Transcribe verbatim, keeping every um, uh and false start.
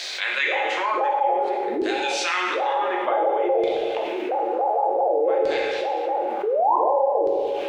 And they control the music and the sound harmony by waving by pitch.